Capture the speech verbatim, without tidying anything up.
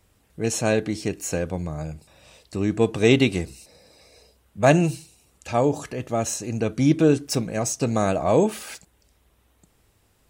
weshalb ich jetzt selber mal darüber predige. Wann taucht etwas in der Bibel zum ersten Mal auf?